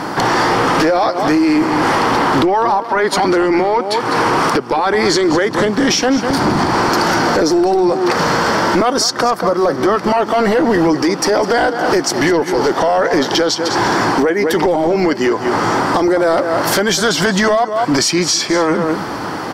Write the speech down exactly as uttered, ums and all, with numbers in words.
The, uh, the door operates on the remote. The body is in great condition. There's a little, not a scuff, but like dirt mark on here. We will detail that. It's beautiful. The car is just ready to go home with you. I'm gonna finish this video up. The seats here